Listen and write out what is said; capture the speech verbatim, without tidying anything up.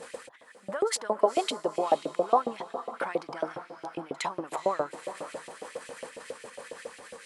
"Those don't go into the Bois de Boulogne," cried Adela, in a tone of horror.